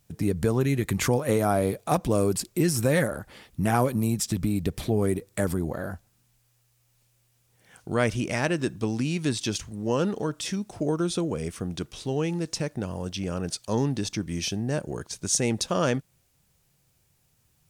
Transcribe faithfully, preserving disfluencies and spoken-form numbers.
The ability to control A I uploads is there. Now it needs to be deployed everywhere. Right. He added that Believe is just one or two quarters away from deploying the technology on its own distribution networks. At the same time,